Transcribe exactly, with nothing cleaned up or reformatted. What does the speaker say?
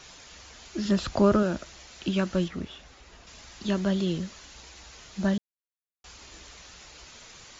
За скорую я боюсь. Я болею.